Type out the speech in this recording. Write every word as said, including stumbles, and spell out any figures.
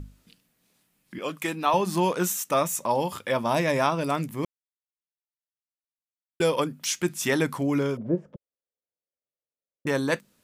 Und genau so ist das auch. Er war ja jahrelang wirklich und spezielle Kohle. Der letzte